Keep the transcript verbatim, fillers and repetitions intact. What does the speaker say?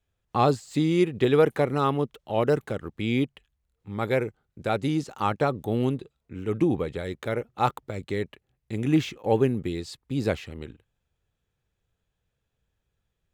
از ژیٖرۍ ڈیلیور کرنہٕ آمُت آرڈر کر رِپیٖٹ مگر دادیٖز آٹا گونٛد لٔڈوٗ بجایہ کر اکھ packet English oven base pizza شٲمِل۔